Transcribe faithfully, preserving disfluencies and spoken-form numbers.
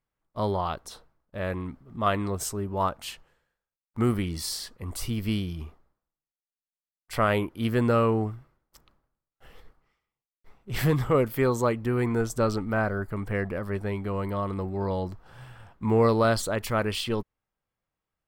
a lot and mindlessly watch movies and T V, trying, even though, even though it feels like doing this doesn't matter compared to everything going on in the world, more or less I try to shield